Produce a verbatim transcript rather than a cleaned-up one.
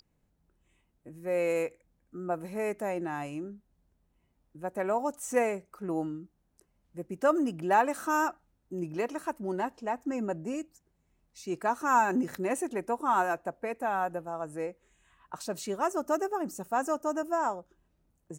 ומבהה את העיניים, ואתה לא רוצה כלום, ופתאום נגלה לך, נגלית לך תמונה תלת מימדית, שהיא ככה נכנסת לתוך הטפט הדבר הזה. עכשיו, שירה זה אותו דבר, עם שפה זה אותו דבר.